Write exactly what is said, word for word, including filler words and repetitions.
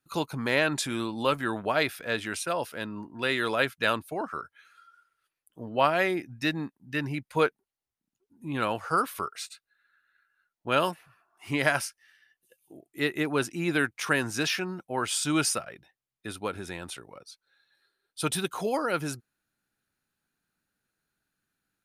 command to love your wife as yourself and lay your life down for her. Why didn't didn't he put, you know, her first? Well, he asked, it, it was either transition or suicide is what his answer was. So to the core of his